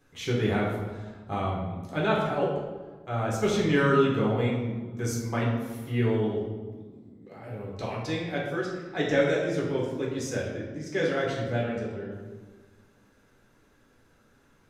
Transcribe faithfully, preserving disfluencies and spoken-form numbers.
Should they have um, enough help, uh, especially in the early going, this might feel, I don't know, daunting at first. I doubt that. These are both, like you said, these guys are actually veterans of their